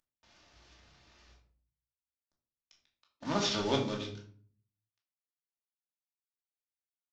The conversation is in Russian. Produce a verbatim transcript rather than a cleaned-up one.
У нас живот болит.